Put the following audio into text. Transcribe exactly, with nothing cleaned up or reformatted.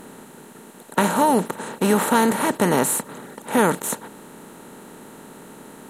I hope you find happiness, Hertz.